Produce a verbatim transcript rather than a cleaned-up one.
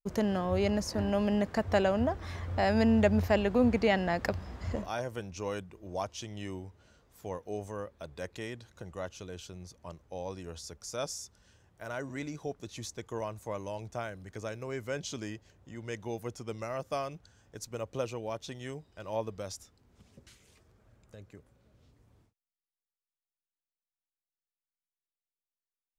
ነው የነሱን ነው ምንከተለውና ምን እንደምፈልጉ እንግዲህ ያናቀም I have enjoyed watching you for over a decade. Congratulations on all your success. And I really hope that you stick around for a long time because I know eventually you may go over to the marathon. It's been a pleasure watching you and all the best. Thank you.